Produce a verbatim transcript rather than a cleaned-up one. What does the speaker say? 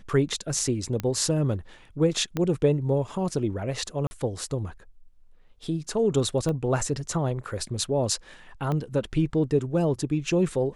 preached a seasonable sermon, which would have been more heartily relished on a full stomach. He told us what a blessed time Christmas was, and that people did well to be joyful